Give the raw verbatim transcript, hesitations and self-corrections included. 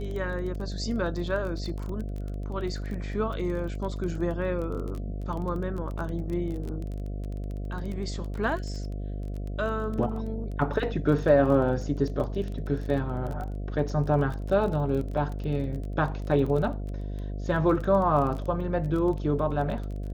il n'y a, a pas de souci, bah déjà euh, c'est cool pour les sculptures et euh, je pense que je verrai euh, par moi-même arriver, euh, arriver sur place. Euh... Wow. Après, tu peux faire, euh, si tu es sportif, tu peux faire euh, près de Santa Marta, dans le parc, parc Tayrona. C'est un volcan à trois mille mètres de haut qui est au bord de la mer.